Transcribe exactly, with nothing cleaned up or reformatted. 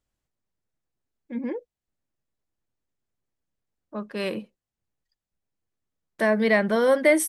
Ujú. Ok. ¿Estás mirando dónde